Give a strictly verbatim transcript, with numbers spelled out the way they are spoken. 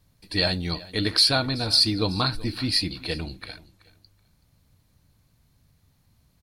Este año el examen ha sido más difícil que nunca.